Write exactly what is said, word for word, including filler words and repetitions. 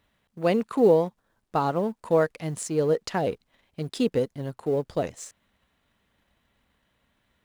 When cool, bottle, cork, and seal it tight, and keep it in a cool place.